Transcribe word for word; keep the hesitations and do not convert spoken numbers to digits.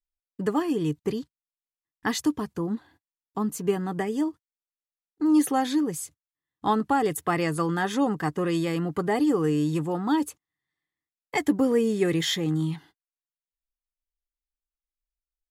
Два или три. А что потом? Он тебе надоел? Не сложилось. Он палец порезал ножом, который я ему подарила, и его мать... Это было ее решение.